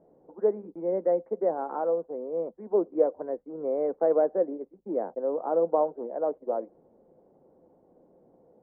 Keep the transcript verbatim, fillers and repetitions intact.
အခုတည်းဒီနေ့တိုင်းဖြစ်တဲ့ဟာအားလုံးဆိုရင်ပြပုတ်ကြီးကခုနှစ်စီးနဲ့ fiber set လေးအစီးကြီးอ่ะကျွန်တော်တို့အားလုံးပေါင်းဆိုရင်အဲ့လောက်ရှိသွားပြီ